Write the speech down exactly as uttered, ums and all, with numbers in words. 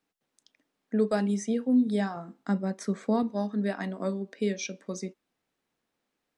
Globalisierung ja, aber zuvor brauchen wir eine europäische Position.